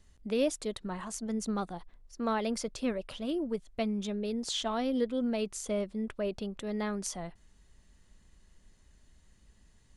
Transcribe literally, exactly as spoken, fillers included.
There stood my husband's mother, smiling satirically, with Benjamin's shy little maidservant waiting to announce her.